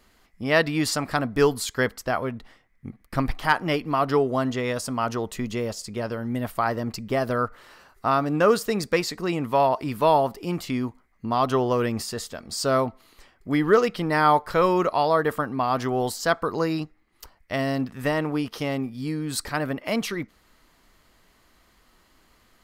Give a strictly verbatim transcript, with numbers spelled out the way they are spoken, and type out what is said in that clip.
And you had to use some kind of build script that would concatenate module one dot J S and module two dot J S together and minify them together. Um, and those things basically involve, evolved into module loading systems. So we really can now code all our different modules separately, and then we can use kind of an entry